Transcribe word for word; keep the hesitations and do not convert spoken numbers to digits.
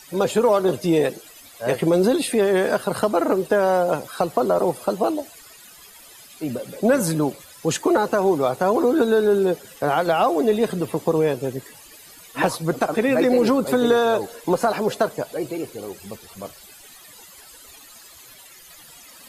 مشروع الاغتيال يا اخي ما نزلش في اخر خبر نتاع خلف الله رؤوف خلف الله نزلوا وشكون عطاه له؟ عطاه له العاون اللي يخدم في القرويات هذيك حسب التقرير اللي موجود في المصالح المشتركه. اي تاريخ يا رؤوف بالضبط الخبر؟